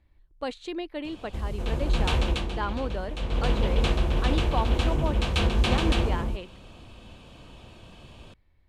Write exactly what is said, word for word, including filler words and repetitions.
पश्चिमेकडील पठारी प्रदेशात दामोदर, अजय आणि पॉम्प्शोपॉडी या नद्या आहेत.